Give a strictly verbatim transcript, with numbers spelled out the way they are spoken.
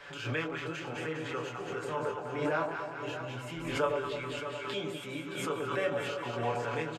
Dos membros dos conselhos da escutação da comunidade, os municípios abrangidos, que incide sobre temas como o orçamento